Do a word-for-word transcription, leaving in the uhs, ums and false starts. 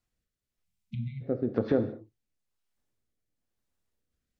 esta situación.